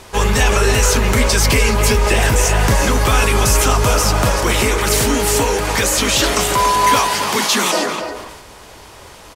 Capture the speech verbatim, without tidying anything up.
We'll never listen, we just came to dance. Nobody will stop us, we're here with full focus. So shut the f*** up with your